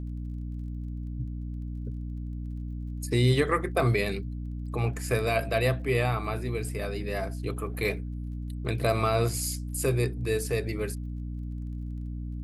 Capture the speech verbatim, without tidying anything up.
Sí, yo creo que también como que se da- daría pie a más diversidad de ideas. Yo creo que mientras más se, de, de- se